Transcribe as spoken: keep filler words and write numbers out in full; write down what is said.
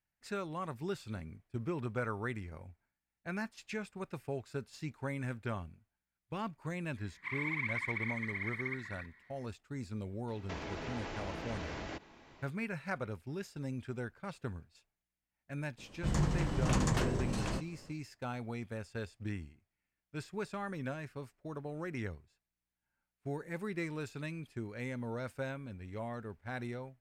It's a lot of listening to build a better radio, and that's just what the folks at C. Crane have done. Bob Crane and his crew, nestled among the rivers and tallest trees in the world in Fortuna, California, have made a habit of listening to their customers. And that's just what they've done building the C C Skywave S S B, the Swiss Army knife of portable radios. For everyday listening to A M or F M in the yard or patio,